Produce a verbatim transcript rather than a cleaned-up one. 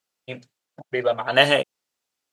بيبقى معناها